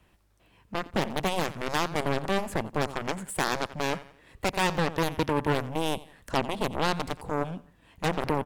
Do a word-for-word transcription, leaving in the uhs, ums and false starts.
มักผมไม่ได้อยากมีเล่าไปรู้เรื่องส่วนตัวของนักศึกษาหรอกนะแต่การโดดเรียนไปดูดวงนี่เขาไม่เห็นว่ามันจะคุ้มแล้วมาดู